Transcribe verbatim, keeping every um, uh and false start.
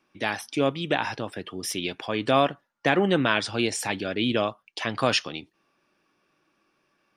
دستیابی به اهداف توسعه پایدار درون مرزهای سیاره‌ای را کنکاش کنیم.